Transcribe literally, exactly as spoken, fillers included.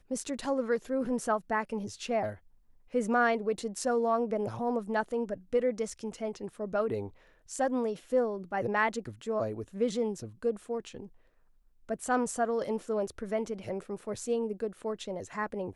Mister Tulliver threw himself back in his chair. His mind, which had so long been the home of nothing but bitter discontent and foreboding, suddenly filled by the magic of joy with visions of good fortune. But some subtle influence prevented him from foreseeing the good fortune as happening